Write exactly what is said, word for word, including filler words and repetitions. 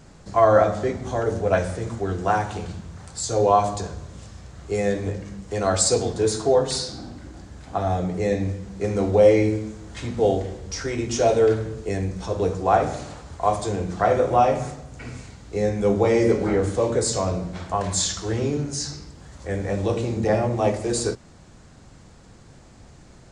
are a big part of what I think we're lacking so often in, in our civil discourse, um, in, in the way people treat each other in public life, often in private life, in the way that we are focused on, on screens and, and looking down like this at